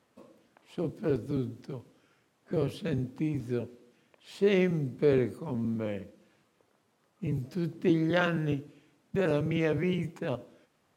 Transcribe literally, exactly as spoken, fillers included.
soprattutto che ho sentito sempre con me, in tutti gli anni della mia vita,